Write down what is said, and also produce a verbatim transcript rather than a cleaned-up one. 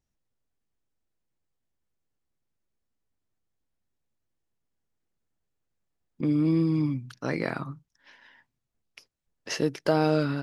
Hum, legal. Você tá.